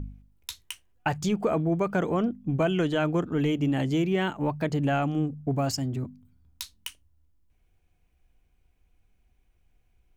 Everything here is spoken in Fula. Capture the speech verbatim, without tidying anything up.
Atiku Abubakar on ballo jagorɗo leydi Nigeria wakkati laamu Obasanjo.